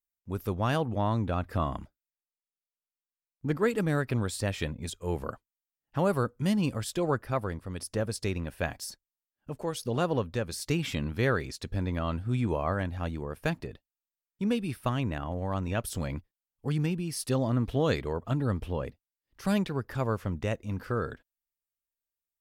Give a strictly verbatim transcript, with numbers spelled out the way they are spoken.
with the wild wong dot com. The Great American Recession is over. However, many are still recovering from its devastating effects. Of course, the level of devastation varies depending on who you are and how you are affected. You may be fine now or on the upswing, or you may be still unemployed or underemployed, trying to recover from debt incurred.